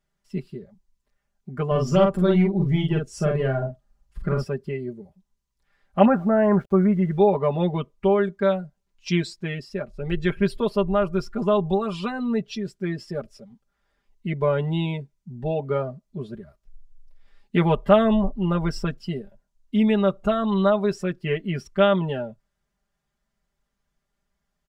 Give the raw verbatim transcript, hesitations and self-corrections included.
стихе. «Глаза твои увидят царя в красоте его». А мы знаем, что видеть Бога могут только чистые сердцем. Ведь же Христос однажды сказал: «Блаженны чистые сердцем, ибо они Бога узрят». И вот там на высоте, именно там на высоте из камня